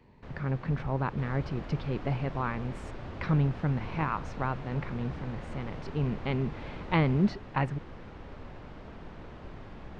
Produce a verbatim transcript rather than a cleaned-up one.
kind of control that narrative to keep the headlines coming from the House rather than coming from the Senate. In and and as